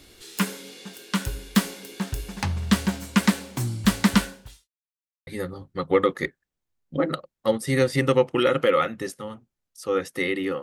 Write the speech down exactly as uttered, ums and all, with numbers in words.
Y no, me acuerdo que, bueno, aún sigue siendo popular, pero antes, ¿no? Soda Stereo.